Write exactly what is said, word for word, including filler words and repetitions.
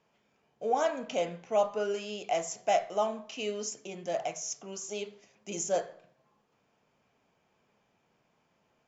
one can probably expect long queues in the exclusive dessert